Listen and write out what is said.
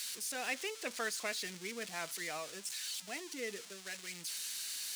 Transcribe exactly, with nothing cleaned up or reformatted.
So I think the first question we would have for y'all is, when did the Red Wings